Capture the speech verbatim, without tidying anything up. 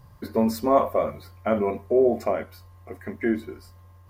Used on smartphones and on all types of computers.